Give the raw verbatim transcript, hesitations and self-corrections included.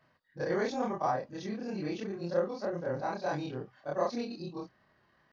The irrational number pi, the distributed in the ratio between circles, circumference, and its diameter, approximately equals